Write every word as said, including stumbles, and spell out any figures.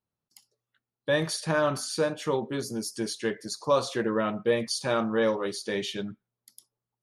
Bankstown's central business district is clustered around Bankstown railway station.